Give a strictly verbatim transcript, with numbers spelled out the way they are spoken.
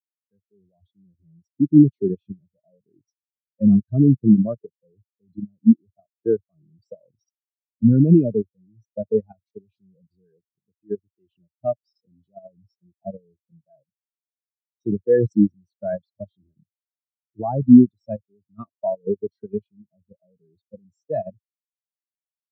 carefully washing their hands, keeping the tradition of the elders. And on coming from the marketplace, they do not eat without purifying themselves. And there are many other things that they have traditionally observed, the purification of cups and jugs and kettles and beds. So the Pharisees and the scribes questioned him, "Why do your disciples not follow the tradition of the elders, but instead